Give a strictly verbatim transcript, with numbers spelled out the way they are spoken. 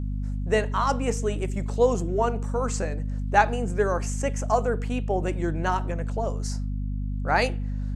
then obviously if you close one person, that means there are six other people that you're not going to close, right?